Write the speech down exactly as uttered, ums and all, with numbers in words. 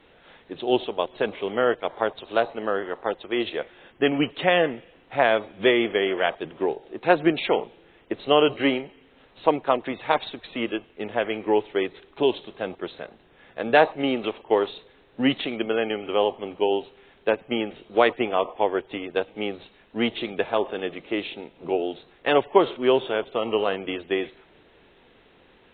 It's also about Central America, parts of Latin America, parts of Asia. Then we can have very, very rapid growth. It has been shown. It's not a dream. Some countries have succeeded in having growth rates close to ten percent. And that means, of course, reaching the Millennium Development Goals. That means wiping out poverty. That means reaching the health and education goals. And of course, we also have to underline these days